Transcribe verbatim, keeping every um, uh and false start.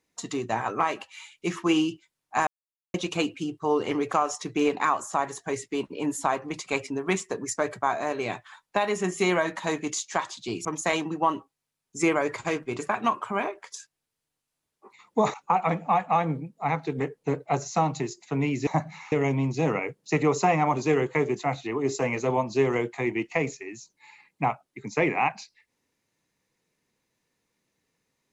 to do that. Like if we uh, educate people in regards to being outside as opposed to being inside, mitigating the risk that we spoke about earlier, that is a zero COVID strategy. So I'm saying we want zero COVID. Is that not correct? Well, I, I, I'm, I have to admit that as a scientist, for me, zero means zero. So if you're saying I want a zero COVID strategy, what you're saying is I want zero COVID cases. Now, you can say that.